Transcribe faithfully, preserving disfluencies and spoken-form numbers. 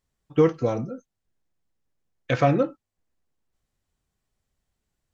dört vardı. Efendim?